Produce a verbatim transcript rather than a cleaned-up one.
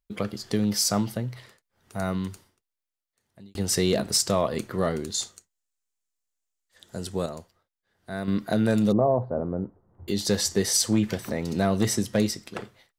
look like it's doing something. Um, and you can see at the start it grows as well. Um, and then the last element is just this sweeper thing. Now this is basically